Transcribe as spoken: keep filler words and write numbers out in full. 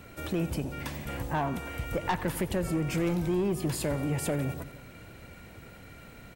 plating. Um, the aqua fritters, you drain these, you serve, you're serving